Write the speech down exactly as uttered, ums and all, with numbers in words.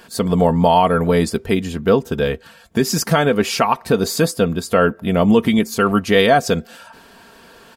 some of the more modern ways that pages are built today. This is kind of a shock to the system to start, you know, I'm looking at Server dot J S and